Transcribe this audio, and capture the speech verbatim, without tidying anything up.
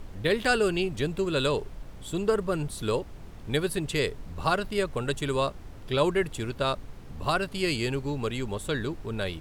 డెల్టాలోని జంతువులలో సుందర్బన్స్లో నివసించే భారతీయ కొండచిలువ, క్లౌడెడ్ చిరుత, భారతీయ ఏనుగు మరియు మొసళ్ళు ఉన్నాయి.